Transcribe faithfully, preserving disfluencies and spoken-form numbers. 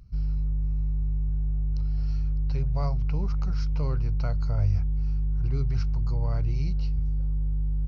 Ты болтушка что ли такая, любишь поговорить?